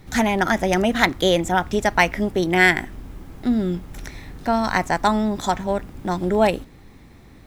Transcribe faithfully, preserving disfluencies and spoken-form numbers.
คะแนนน้องอาจจะยังไม่ผ่านเกณฑ์สำหรับที่จะไปครึ่งปีหน้าอืมก็อาจจะต้องขอโทษน้องด้วย